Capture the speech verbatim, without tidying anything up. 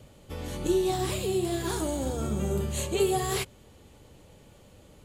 Yeah, yeah, oh, yeah.